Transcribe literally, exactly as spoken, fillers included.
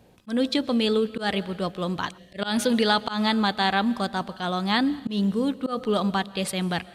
menuju pemilu dua ribu dua puluh empat berlangsung di lapangan Mataram, Kota Pekalongan, Minggu dua puluh empat Desember.